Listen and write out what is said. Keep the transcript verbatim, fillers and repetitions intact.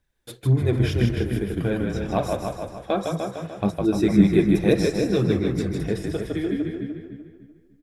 Du 'ne bestimmte Präferenz hast fast? Hast du das irgendwie getestet oder gibt's 'n Test dafür?